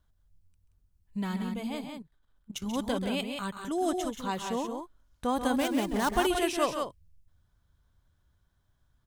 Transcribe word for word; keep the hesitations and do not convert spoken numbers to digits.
નાની બહેન, જો તમે આટલું ઓછું ખાશો તો તમે નબળા પડી જશો.